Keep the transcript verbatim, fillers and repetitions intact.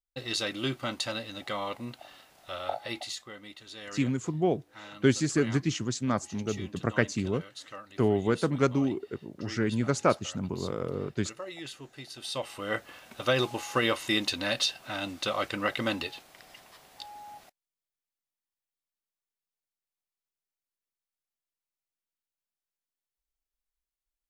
is a loop antenna in the garden. Активный футбол. То есть, если в две тысячи восемнадцатом году это прокатило, то в этом году уже недостаточно было. То есть...